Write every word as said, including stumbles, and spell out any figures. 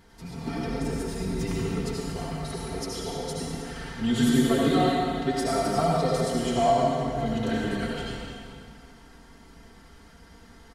Music steht bei dir, klickst eins an, sagst, das will ich haben, kann ich da